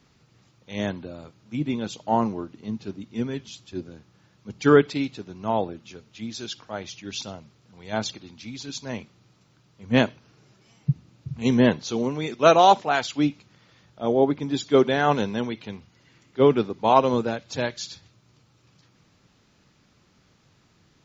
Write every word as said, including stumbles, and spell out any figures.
and uh, leading us onward into the image, to the maturity, to the knowledge of Jesus Christ, your Son. And we ask it in Jesus' name. Amen. Amen. So when we let off last week, uh, well, we can just go down and then we can go to the bottom of that text.